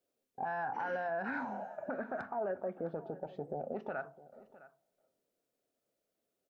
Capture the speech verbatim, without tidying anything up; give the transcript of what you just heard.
ale, ale takie rzeczy też się zdarzają. Jeszcze raz.